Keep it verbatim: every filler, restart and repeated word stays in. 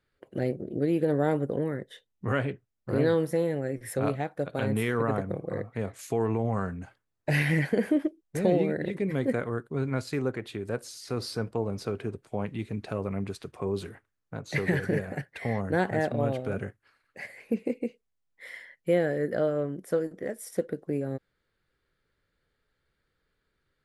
Like, what are you gonna rhyme with orange? Right, You right. know what I'm saying? Like, so we Uh, have to a find near like a rhyme. different Uh, word. yeah, forlorn. Yeah, you you Torn. can make that work. Well, now see, look at you. That's so simple and so to the point. You can tell that I'm just a poser. That's so good. Yeah, torn. Not That's at much all. better. Yeah, it, um, so that's typically um